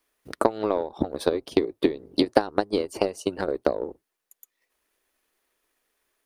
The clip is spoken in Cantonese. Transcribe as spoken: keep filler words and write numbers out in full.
公路洪水橋段要搭乜嘢車先去到